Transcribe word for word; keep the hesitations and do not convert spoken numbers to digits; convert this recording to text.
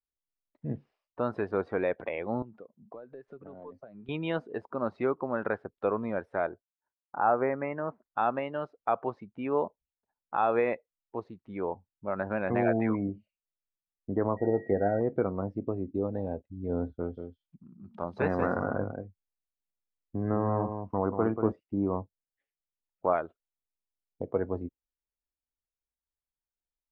Entonces, socio, le pregunto, ¿cuál de estos grupos Vale. sanguíneos es conocido como el receptor universal? A B menos, A menos, A positivo, A B positivo. Bueno, no es menos, es negativo. Uy, yo me acuerdo que era B, pero no sé si positivo o negativo. Eso, eso es- Entonces, Ay, es, madre. No, No, me voy me por voy el por el... positivo. ¿cuál? Voy por el positivo.